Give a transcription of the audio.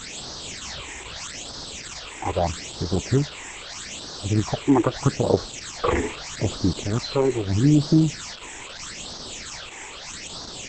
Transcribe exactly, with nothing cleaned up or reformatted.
Aber das ist okay. Also wir gucken mal ganz kurz auf, auf die Fahrzeuge, wo wir hin müssen.